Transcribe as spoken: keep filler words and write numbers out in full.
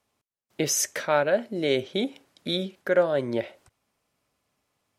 Is cara léi i gráinne